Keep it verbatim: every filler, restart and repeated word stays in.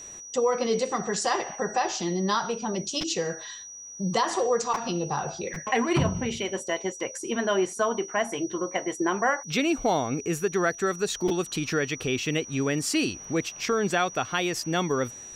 to work in a different profession and not become a teacher. That's what we're talking about here. I really appreciate the statistics, even though it's so depressing to look at this number. Ginny Huang is the director of the School of Teacher Education at U N C, which churns out the highest number of